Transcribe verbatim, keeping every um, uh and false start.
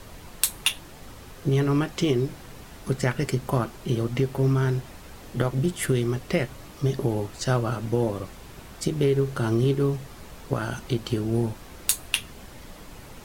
Niano matin ochake kikot e odeko man dok bichwe matek me o sawa aboro tibedo kangido wa itiwo.